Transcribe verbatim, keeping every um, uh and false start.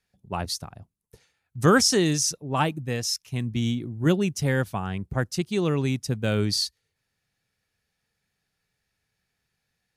lifestyle. Verses like this can be really terrifying, particularly to those